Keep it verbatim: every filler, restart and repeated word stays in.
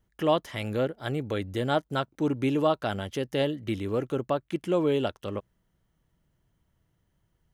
Cloth हँगर आनी बैद्यनाथ नागपूर बिलवा कानाचें तेल डिलिव्हर करपाक कितलो वेळ लागतलो ?